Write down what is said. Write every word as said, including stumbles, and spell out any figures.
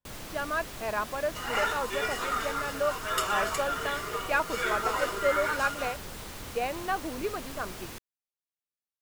च्या मात हेरां परस फुडें पावचे खातीर जेन्ना लोक हांव चलतां त्या फुटपाथाचेर चलोवंक लागले तेन्ना घुंवली म्हजी सामकी.